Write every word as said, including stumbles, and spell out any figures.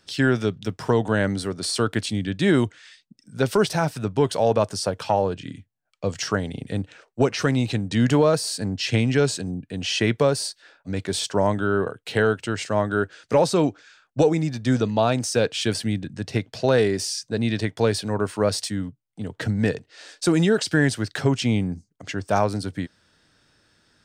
here are the, the programs or the circuits you need to do. The first half of the book's all about the psychology of training and what training can do to us and change us and, and shape us, make us stronger, our character stronger, but also what we need to do, the mindset shifts we need to, to take place, that need to take place in order for us to, you know, commit. So in your experience with coaching, I'm sure thousands of people,